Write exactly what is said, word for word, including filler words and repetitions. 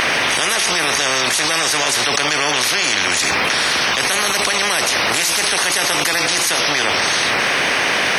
Но наш мир всегда назывался только миром лжи и иллюзий. Это надо понимать. Есть те, кто хотят отгородиться от мира.